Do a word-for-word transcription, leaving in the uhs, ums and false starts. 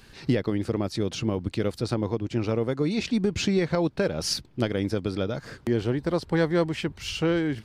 Jaką informację otrzymałby kierowca samochodu ciężarowego, jeśli by przyjechał teraz na granicę w Bezledach? Jeżeli teraz pojawiłaby się przy,